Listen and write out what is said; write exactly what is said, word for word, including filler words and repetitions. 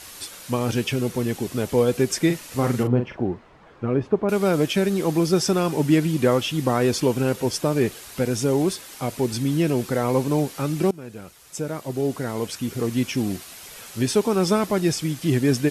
Má řečeno poněkud nepoeticky tvar domečku. Na listopadové večerní obloze se nám objeví další bájeslovné postavy Perzeus a pod zmíněnou královnou Andromeda, dcera obou královských rodičů. Vysoko na západě svítí hvězdy